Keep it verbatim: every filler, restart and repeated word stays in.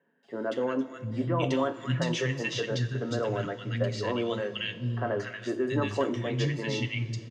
to another one. You don't want to transition to the, to the middle one, like you said. You only want to kind of, there's no point in transitioning